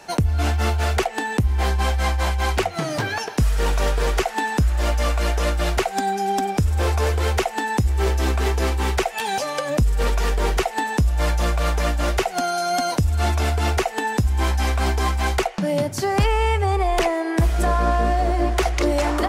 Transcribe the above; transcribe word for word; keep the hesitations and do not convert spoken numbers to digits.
We're dreaming in the dark. We are